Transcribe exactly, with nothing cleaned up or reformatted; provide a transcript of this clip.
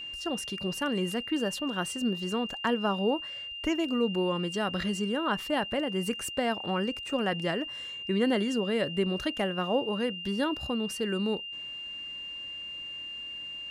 En ce qui concerne les accusations de racisme visant Álvaro, T V Globo, un média brésilien, a fait appel à des experts en lecture labiale et une analyse aurait démontré qu'Álvaro aurait bien prononcé le mot